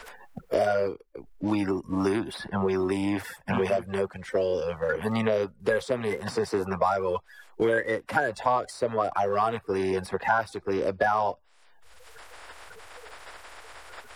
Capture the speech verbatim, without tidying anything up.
uh, we lose and we leave and we have no control over. And, you know, there are so many instances in the Bible where it kind of talks somewhat ironically and sarcastically about